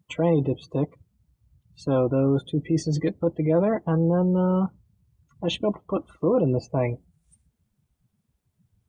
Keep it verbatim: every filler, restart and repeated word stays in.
tranny dipstick. So those two pieces get put together, and then uh, I should be able to put fluid in this thing.